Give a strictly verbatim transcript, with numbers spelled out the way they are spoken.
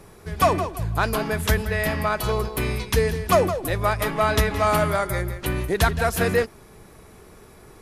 I know my friend them a turn eating. Never ever live her again. The doctor said them